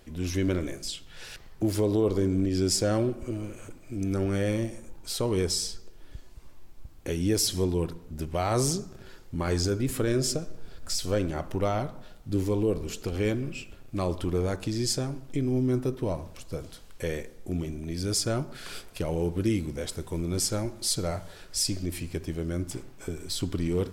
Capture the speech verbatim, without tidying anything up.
dos vimaranenses. O valor da indemnização não é só esse. É esse valor de base, mais a diferença que se vem a apurar do valor dos terrenos na altura da aquisição e no momento atual. Portanto, é uma indemnização que, ao abrigo desta condenação, será significativamente eh, superior